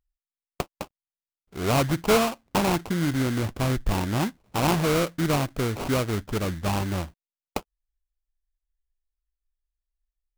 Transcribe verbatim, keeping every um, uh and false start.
Angĩkorwo arakinyirie mĩaka ĩtano, araheo iratũ cia gwĩkĩra ithano.